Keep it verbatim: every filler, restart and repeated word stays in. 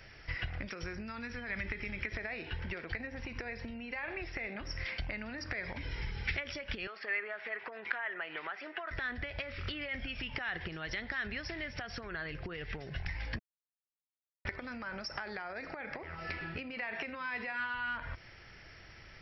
Entonces no necesariamente tiene que ser ahí. Yo lo que necesito es mirar mis senos en un espejo. El chequeo se debe hacer con calma y lo más importante es identificar que no hayan cambios en esta zona del cuerpo. Con las manos al lado del cuerpo y mirar que no haya